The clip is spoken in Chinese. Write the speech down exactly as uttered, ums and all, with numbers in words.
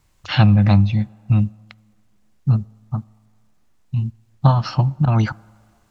谈的感觉。嗯嗯好嗯啊好，那我以后。